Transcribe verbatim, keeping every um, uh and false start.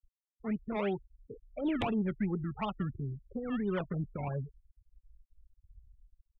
And so, anybody that you would be talking to can be referenced as